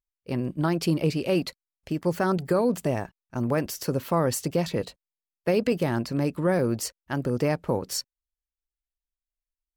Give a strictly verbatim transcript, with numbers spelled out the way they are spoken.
In nineteen eighty-eight, people found gold there and went to the forest to get it. They began to make roads and build airports.